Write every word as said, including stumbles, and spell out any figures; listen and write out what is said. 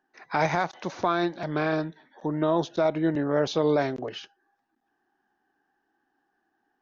I have to find a man who knows that universal language.